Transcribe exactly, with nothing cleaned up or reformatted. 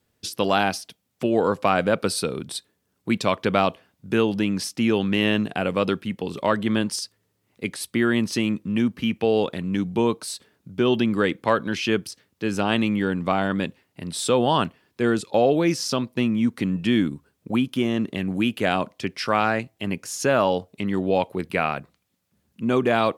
the last four or five episodes. We talked about building steel men out of other people's arguments, experiencing new people and new books, building great partnerships, designing your environment, and so on. There is always something you can do week in and week out to try and excel in your walk with God. No doubt,